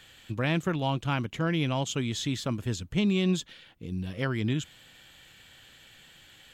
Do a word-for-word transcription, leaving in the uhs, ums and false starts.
Branford, longtime attorney, and also you see some of his opinions in uh, area news.